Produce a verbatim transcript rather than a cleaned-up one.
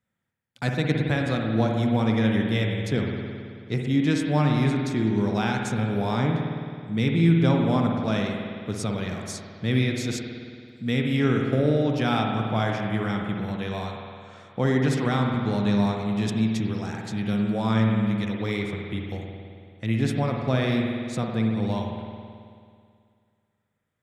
I think it depends on what you want to get out of your gaming too. If you just want to use it to relax and unwind, maybe you don't want to play with somebody else. Maybe it's just, maybe your whole job requires you to be around people all day long. Or you're just around people all day long and you just need to relax and you don't unwind and you get away from people. And you just want to play something alone.